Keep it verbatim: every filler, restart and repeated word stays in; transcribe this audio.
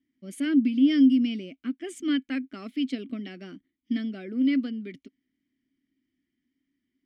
ಹೊಸ ಬಿಳಿ ಅಂಗಿ ಮೇಲೆ ಅಕಸ್ಮಾತ್ತಾಗಿ ಕಾಫಿ ಚೆಲ್ಕೊಂಡಾಗ ನಂಗ್ ಅಳುನೇ ಬಂದ್ಬಿಡ್ತು.